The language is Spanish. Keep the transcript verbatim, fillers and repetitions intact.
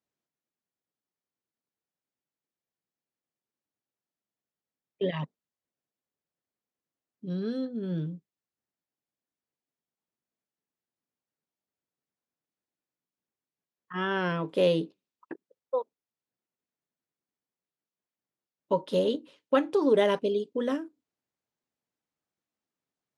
Claro. Mm. Ah, okey. ¿Cuánto Okey, ¿cuánto dura la película?